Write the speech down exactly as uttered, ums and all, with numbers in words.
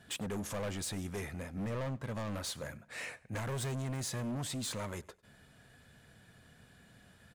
Čně doufala, že se jí vyhne. Milan trval na svém. Narozeniny se musí slavit.